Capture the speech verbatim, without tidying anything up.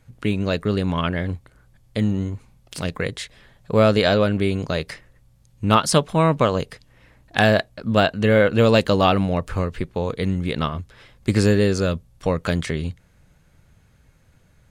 being like really modern and like rich, while the other one being like not so poor, but like uh, but there there were like a lot of more poor people in Vietnam because it is a poor country.